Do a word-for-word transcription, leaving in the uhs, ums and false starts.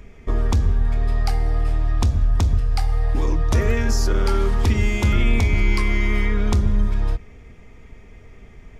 will disappear.